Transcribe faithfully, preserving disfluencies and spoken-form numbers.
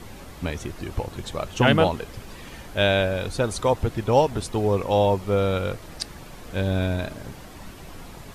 Mig sitter ju Patrik Svärd som Jajamän. vanligt. Eh, sällskapet idag består av eh, eh,